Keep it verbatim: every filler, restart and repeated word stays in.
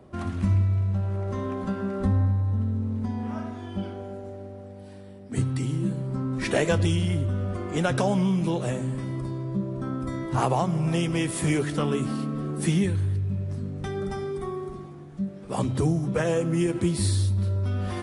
Mit dir steig ich in a Gondel ein, aber wann ich mich fürchterlich fürcht, wann du bei mir bist,